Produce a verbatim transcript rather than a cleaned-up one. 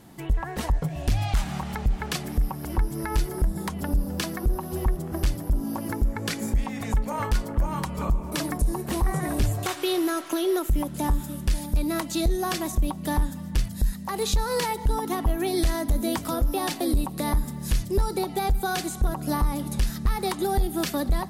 Clean no filter, energy love I speak up. I do show like God have a real love that they copy a belita. No they beg for the spotlight, I they glow even for that